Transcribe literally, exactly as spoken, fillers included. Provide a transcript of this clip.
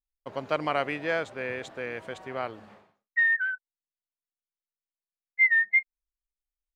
Contar maravillas de este festival.